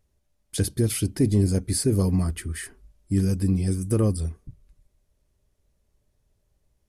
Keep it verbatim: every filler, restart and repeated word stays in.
Przez pierwszy tydzień zapisywał Maciuś, ile dni jest w drodze.